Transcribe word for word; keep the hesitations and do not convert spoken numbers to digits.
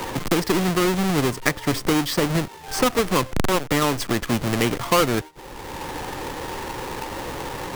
PlayStation version, with its extra stage segment, suffered from a poor balance retweaking to make it harder